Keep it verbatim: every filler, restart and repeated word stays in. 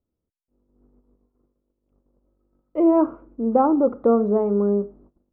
Эх, дал бы кто взаймы.